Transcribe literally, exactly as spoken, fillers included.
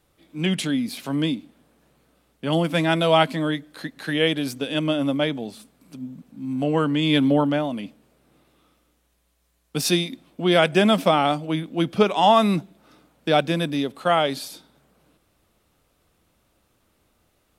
Nutries from me. The only thing I know I can re- create is the Emma and the Mabels. The more me and more Melanie. But see, we identify, we, we put on the identity of Christ.